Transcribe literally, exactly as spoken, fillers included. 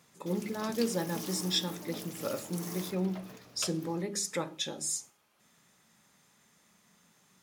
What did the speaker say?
Grundlage seiner wissenschaftlichen Veröffentlichung "Symbolic Structures".